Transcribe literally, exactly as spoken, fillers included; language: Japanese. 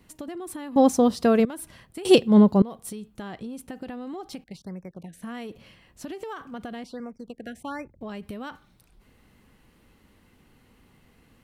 トでも再放送しております。ぜひモノコのツイッター、インスタグラムもチェックしてみてください。それではまた来週も聞いてください。お相手は